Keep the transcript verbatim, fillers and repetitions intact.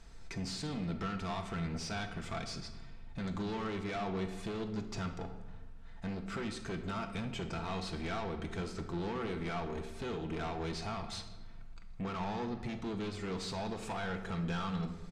consumed the burnt offering and the sacrifices, and the glory of Yahweh filled the temple. And the priest could not enter the house of Yahweh, because the glory of Yahweh filled Yahweh's house. When all the people of Israel saw the fire come down and the